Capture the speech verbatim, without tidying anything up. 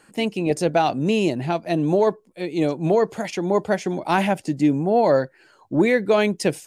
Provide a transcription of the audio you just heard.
thinking it's about me and how, and more, you know, more pressure, more pressure, more, I have to do more, we're going to